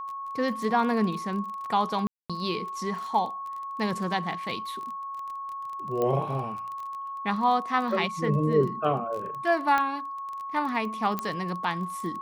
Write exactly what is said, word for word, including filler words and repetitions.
就是直到那个女生高中毕业之后，那个车站才废除。哇！然后他们还甚至，对吧？他们还调整那个班次，